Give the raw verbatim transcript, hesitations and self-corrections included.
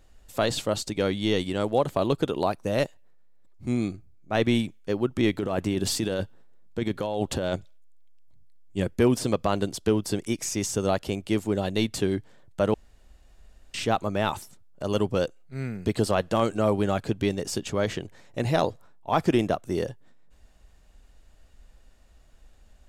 face for us to go, yeah, you know what, if I look at it like that, hmm, maybe it would be a good idea to set a bigger goal to, you know, build some abundance, build some excess so that I can give when I need to, but also shut my mouth a little bit mm. because I don't know when I could be in that situation. And hell, I could end up there.